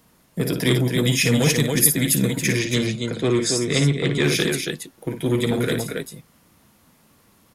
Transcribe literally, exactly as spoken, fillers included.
Это требует наличия мощных представительных учреждений, которые в состоянии поддерживать культуру демократии.